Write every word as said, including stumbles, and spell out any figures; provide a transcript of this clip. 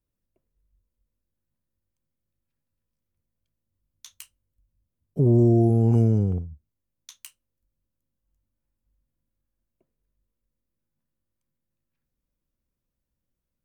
Oòrùn.